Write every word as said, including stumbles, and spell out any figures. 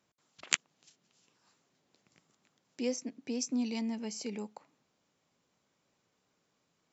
песни лены василек